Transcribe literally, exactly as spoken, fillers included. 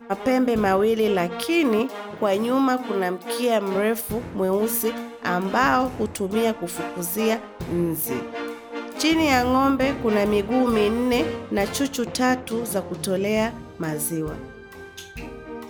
mapembe mawili, lakini kwa nyuma kuna mkia mrefu mweusi ambao hutumia kufukuzia nzi. Chini ya ng'ombe kuna miguu minne na chuchu tatu za kutolea maziwa.